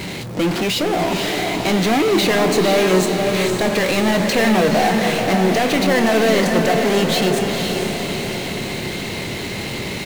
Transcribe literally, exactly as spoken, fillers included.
Thank you, Cheryl. And joining Cheryl today is Doctor Anna Terranova. And Doctor Terranova is the Deputy Chief